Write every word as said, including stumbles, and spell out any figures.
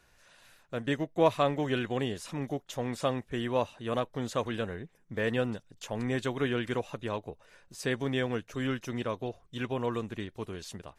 미국과 한국, 일본이 삼국 정상회의와 연합군사훈련을 매년 정례적으로 열기로 합의하고 세부 내용을 조율 중이라고 일본 언론들이 보도했습니다.